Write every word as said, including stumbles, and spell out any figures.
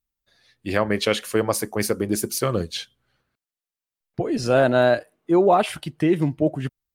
E realmente acho que foi uma sequência bem decepcionante. Pois é, né? Eu acho que teve um pouco de